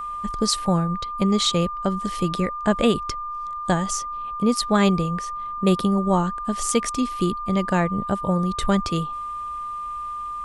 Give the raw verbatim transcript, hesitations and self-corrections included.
was formed in the shape of the figure of eight, thus, in its windings, making a walk of sixty feet in a garden of only twenty.